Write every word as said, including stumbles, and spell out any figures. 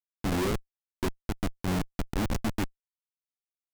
nur